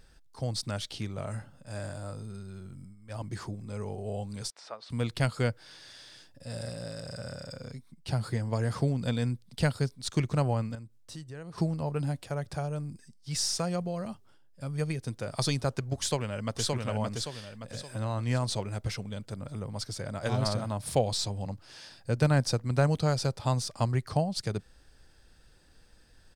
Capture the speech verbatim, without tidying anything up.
konstnärskillar eh, med ambitioner och, och ångest. Som väl kanske eh, kanske en variation, eller en, kanske skulle kunna vara en, en tidigare version av den här karaktären, gissar jag bara. Jag, jag vet inte. Alltså inte att det bokstavligen är det, men att det skulle kunna vara en, en annan nyans av den här personligheten, eller vad man ska säga, eller ja, en, en annan fas av honom. Den har jag inte sett, men däremot har jag sett hans amerikanska